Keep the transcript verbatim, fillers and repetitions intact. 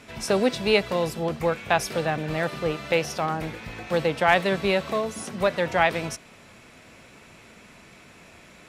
So which vehicles would work best for them in their fleet based on where they drive their vehicles, what they're driving.